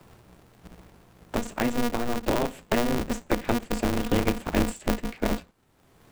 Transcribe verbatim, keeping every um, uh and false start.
Das Eisenbahner Dorf Elm ist bekannt für seine rege Vereinstätigkeit.